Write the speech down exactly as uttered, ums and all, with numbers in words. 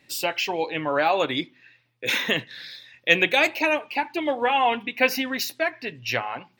sexual immorality. And the guy kind of kept him around because he respected John.